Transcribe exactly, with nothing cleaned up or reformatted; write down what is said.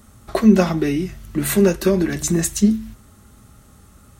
Kundar Bey, le fondateur de la dynastie